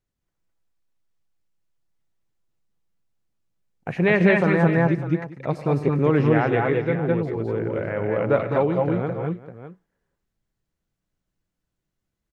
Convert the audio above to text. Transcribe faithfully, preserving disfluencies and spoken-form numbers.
عشان هي شايفه ان هي إن هي هتديك اصلا تكنولوجيا عاليه جدا و- و- واداء قوي. تمام.